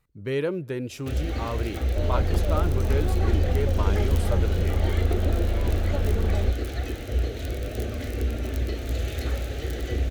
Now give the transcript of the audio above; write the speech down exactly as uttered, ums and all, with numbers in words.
بیرم دینشوجی آوری پاکستان ہوٹلز ہند کے بانی و صدر تھے۔